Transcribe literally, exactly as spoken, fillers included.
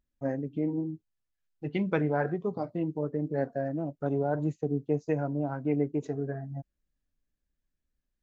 है, लेकिन लेकिन परिवार भी तो काफी इम्पोर्टेंट रहता है ना, परिवार जिस तरीके से हमें आगे लेके चल रहे हैं।